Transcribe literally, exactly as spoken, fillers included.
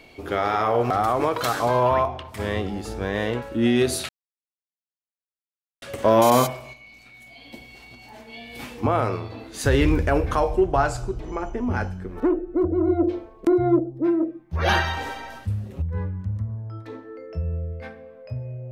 Calma, calma, calma. Ó, vem, isso, vem. Isso. Ó. Mano, isso aí é um cálculo básico de matemática, mano.